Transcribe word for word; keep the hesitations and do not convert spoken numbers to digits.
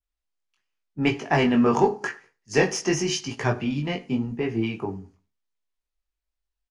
Mit einem Ruck setzte sich die Kabine in Bewegung.